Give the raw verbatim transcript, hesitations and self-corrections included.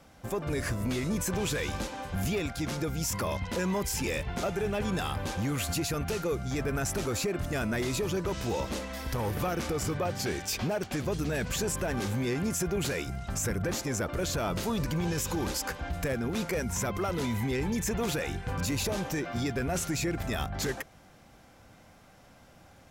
Wodnych w Mielnicy Dużej. Wielkie widowisko, emocje, adrenalina. Już dziesiątego i jedenastego sierpnia na jeziorze Gopło. To warto zobaczyć. Narty wodne Przystań w Mielnicy Dużej. Serdecznie zaprasza wójt gminy Skórsk. Ten weekend zaplanuj w Mielnicy Dużej. dziesiątego i jedenastego sierpnia. Czek